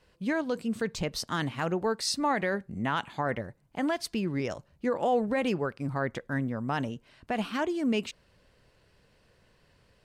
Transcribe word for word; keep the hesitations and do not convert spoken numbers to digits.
You're looking for tips on how to work smarter, not harder. And let's be real, you're already working hard to earn your money, but how do you make sure